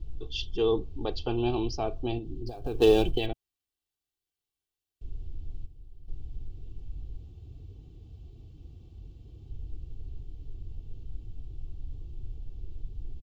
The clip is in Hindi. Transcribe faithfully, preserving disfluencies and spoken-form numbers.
कुछ जो बचपन में हम साथ में जाते थे और क्या।